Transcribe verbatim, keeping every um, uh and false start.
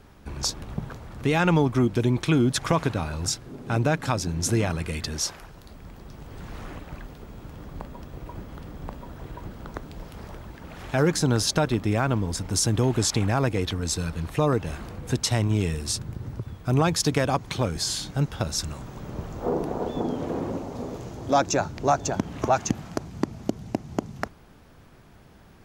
the animal group that includes crocodiles and their cousins, the alligators. Erickson has studied the animals at the Saint Augustine Alligator Reserve in Florida for ten years and likes to get up close and personal. Lockjaw, lockjaw, lockjaw.